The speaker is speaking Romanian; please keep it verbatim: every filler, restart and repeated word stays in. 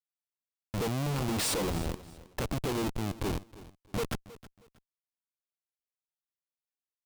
Domnina lui Solomon, capitolul unu.